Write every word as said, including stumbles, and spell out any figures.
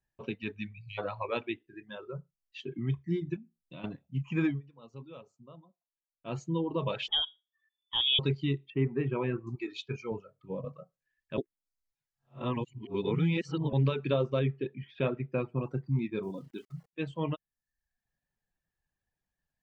girdiğim hala haber beklediğim yerden işte ümitliydim. Yani gitgide de ümidim azalıyor aslında ama aslında orada başladı. Oradaki şeyim de Java yazılım geliştirici olacaktı bu arada. Ya, Orun onda biraz daha yükle, yükseldikten sonra takım lideri olabilirdim. Ve sonra